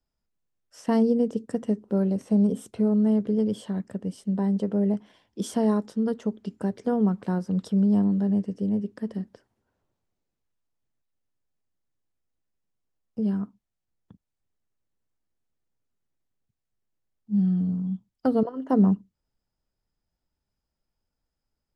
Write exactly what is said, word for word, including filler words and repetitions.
Sen yine dikkat et, böyle seni ispiyonlayabilir iş arkadaşın. Bence böyle iş hayatında çok dikkatli olmak lazım. Kimin yanında ne dediğine dikkat et. Ya, hmm. O zaman tamam.